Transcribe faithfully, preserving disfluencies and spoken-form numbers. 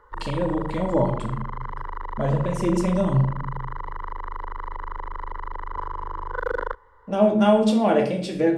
quem eu, quem eu voto. Mas não pensei nisso ainda não. Na, na última hora, quem tiver